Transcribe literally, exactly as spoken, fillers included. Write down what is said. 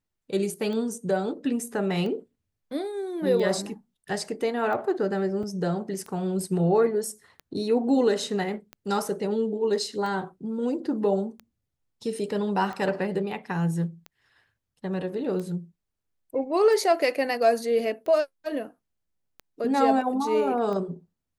Eles têm uns dumplings também. Hum, E eu acho que, amo. acho que tem na Europa toda, mas uns dumplings com uns molhos. E o goulash, né? Nossa, tem um goulash lá muito bom que fica num bar que era perto da minha casa. Que é maravilhoso. O goulash é o quê? Que é negócio de repolho? Ou de, Não, é de... uma.